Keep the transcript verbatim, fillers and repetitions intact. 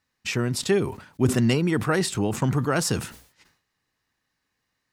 Insurance too, with the Name Your Price tool from Progressive.